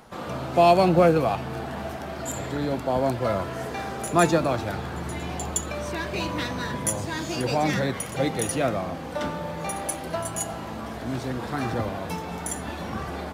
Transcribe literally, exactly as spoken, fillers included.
八万块是吧？这个要八万块啊，卖价多少钱？喜欢可以谈嘛，喜欢可以可以给价的啊。我们先看一下吧啊。